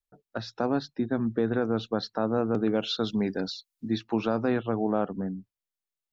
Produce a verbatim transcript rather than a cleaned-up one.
Està bastida en pedra desbastada de diverses mides, disposada irregularment.